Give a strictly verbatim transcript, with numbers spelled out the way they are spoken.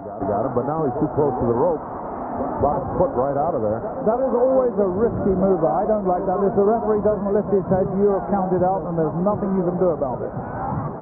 Got him, but now he's too close to the ropes. About a foot right out of there. That is always a risky move. I don't like that. If the referee doesn't lift his head, you're counted out, and there's nothing you can do about it.